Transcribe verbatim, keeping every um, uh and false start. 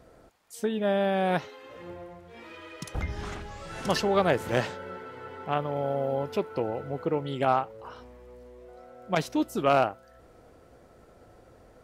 暑いね。まあしょうがないですね。あのー、ちょっと目論見みが、まあ一つは